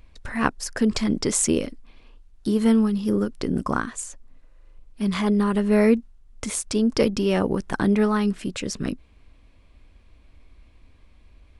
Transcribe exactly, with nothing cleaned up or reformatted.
perhaps content to see it, even when he looked in the glass, and had not a very distinct idea what the underlying features might be.